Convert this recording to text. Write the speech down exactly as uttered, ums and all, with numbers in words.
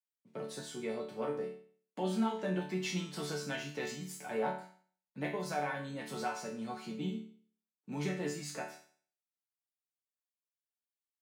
procesu jeho tvorby? Poznal ten dotyčný, co se snažíte říct a jak? Nebo v zadání něco zásadního chybí? Můžete získat